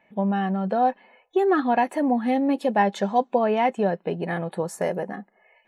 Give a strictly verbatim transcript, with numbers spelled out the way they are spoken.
و معنادار یه مهارت مهمه که بچه‌ها باید یاد بگیرن و توسعه بدن.